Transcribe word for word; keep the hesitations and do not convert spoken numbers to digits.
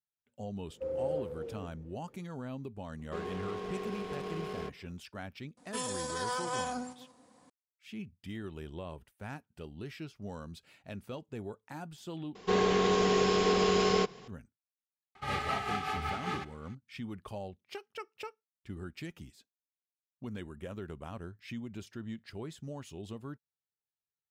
almost all of her time walking around the barnyard in her pickety-peckety fashion, scratching everywhere for worms. She dearly loved fat, delicious worms and felt they were absolute children. As often as she found a worm, she would call chuck, chuck, chuck to her chickies. When they were gathered about her, she would distribute choice morsels of her